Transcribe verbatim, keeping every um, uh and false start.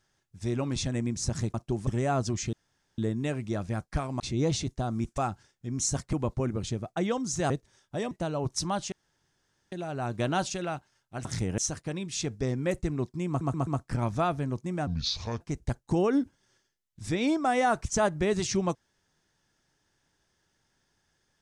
ולא משנה מי משחק. הטובריאה הזו של אנרגיה והקרמה, שיש את המיפה, הם משחקו בפועל באר שבע. היום זה, היום אתה לעוצמה שלה, להגנה שלה, על אחרת. שחקנים שבאמת הם נותנים מקרבה ונותנים מהמשחק את הכל, ואם היה קצת באיזשהו מקום,